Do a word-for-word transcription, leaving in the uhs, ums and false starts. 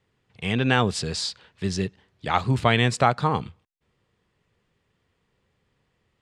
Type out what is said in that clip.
and analysis, visit yahoo finance dot com.